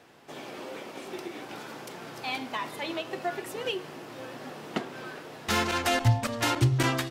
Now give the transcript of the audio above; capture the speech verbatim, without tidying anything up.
And that's how you make the perfect smoothie.